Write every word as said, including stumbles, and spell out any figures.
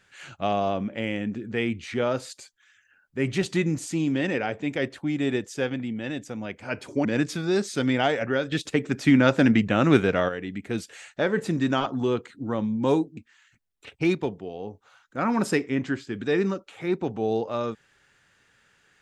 Um, and they just, they just didn't seem in it. I think I tweeted at seventy minutes. I'm like, God, twenty minutes of this. I mean, I, I'd rather just take the two nothing and be done with it already, because Everton did not look remote capable. I don't want to say interested, but they didn't look capable of